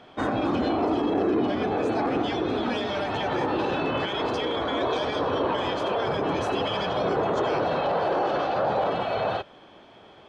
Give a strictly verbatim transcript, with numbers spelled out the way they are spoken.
Поверхность так и не управляемой ракеты. Корректируемые авиабомбы и встроенные тридцатимиллиметровые кружка.